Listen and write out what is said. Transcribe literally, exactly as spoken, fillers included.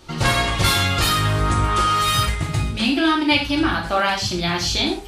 မင်္ဂလာမနက်ခင်းမှာသောရရှင်များရှင်